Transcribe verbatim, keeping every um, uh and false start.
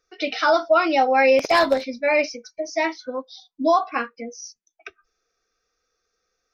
to California, where he established his very successful law practice.